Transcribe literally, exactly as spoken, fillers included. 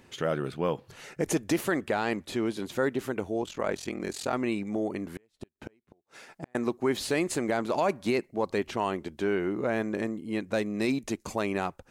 Australia as well. It's a different game too, isn't it? It's very different to horse racing. There's so many more invested people. And look, we've seen some games. I get what they're trying to do, and, and you know, they need to clean up